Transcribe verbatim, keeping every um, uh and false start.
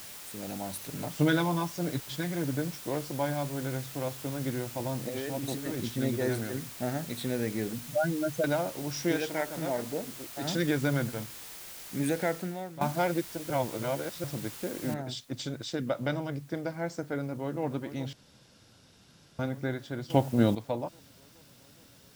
Sümele Manastırı'na. Sümele Manastırı'nın içine girebilirim çünkü orası bayağı böyle restorasyona giriyor falan. Evet, içine, içine gezdim. Hı hı, içine de girdim. Ben mesela bu şu yaşına kadar vardı. İçini gezemedim. Müze kartın var mı? Ben her gittiğimde Rave tabii ki. İçin, şey, ben ama gittiğimde her seferinde böyle orada bir inşaat mekanikleri içeri sokmuyordu falan.